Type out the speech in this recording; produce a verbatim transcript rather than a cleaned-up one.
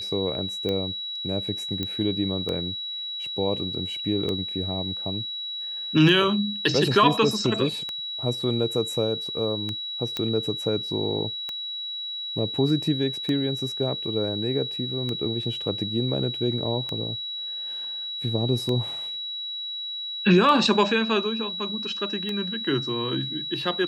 so eins der nervigsten Gefühle, die man beim Sport und im Spiel irgendwie haben kann. Ja, Ich ich, weiß ich nicht, wie glaube, ist das das ist für halt. dich? Hast du in letzter Zeit, ähm, hast du in letzter Zeit so mal positive Experiences gehabt oder eher negative mit irgendwelchen Strategien meinetwegen auch? Oder wie war das so? Ja, ich habe auf jeden Fall durchaus ein paar gute Strategien entwickelt. So. Ich, ich habe